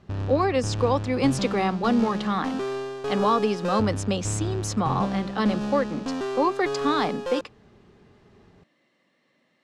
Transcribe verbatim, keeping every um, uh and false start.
or to scroll through Instagram one more time. And while these moments may seem small and unimportant, over time they can